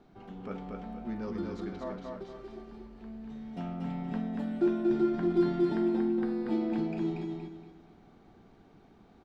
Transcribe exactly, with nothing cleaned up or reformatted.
But, but, but we know that those guitars are.